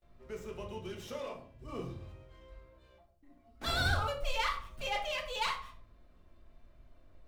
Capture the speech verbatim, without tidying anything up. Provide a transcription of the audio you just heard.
بصفته ضيف شرف. اوه تيا تيا تيا تيا